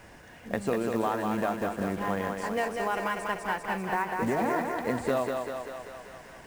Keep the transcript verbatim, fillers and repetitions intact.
And so there's a lot of need out there for new plants. I've noticed a lot of my stuff's not coming back this year. Yeah, and so